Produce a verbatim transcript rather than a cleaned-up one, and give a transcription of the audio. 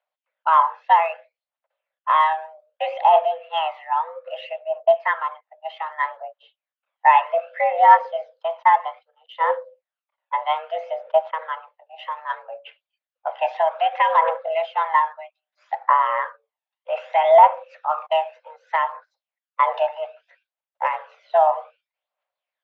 Wow, sorry. Um, this edit here is wrong. It should be data manipulation language. Right, the previous is data definition, and then this is data manipulation language. Okay, so data manipulation language is uh, the select, update, insert, and delete. Right, so